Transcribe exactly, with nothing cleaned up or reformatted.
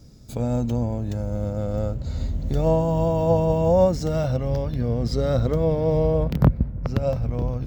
فدایت یا زهرا یا زهرا زهرا